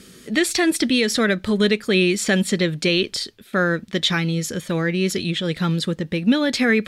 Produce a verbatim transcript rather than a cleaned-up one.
This tends to be a sort of politically sensitive date for the Chinese authorities. It usually comes with a big military